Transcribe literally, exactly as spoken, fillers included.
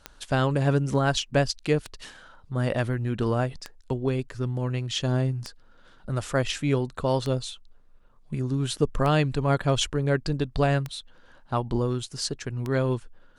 Found heaven's last best gift, my ever new delight. Awake the morning shines, and the fresh field calls us. We lose the prime to mark how spring our tinted plants, how blows the citron grove,